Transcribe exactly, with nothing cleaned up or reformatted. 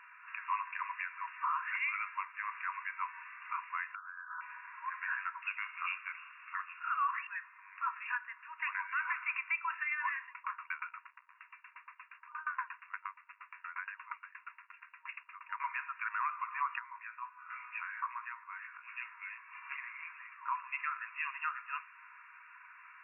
Niños, niños, niños.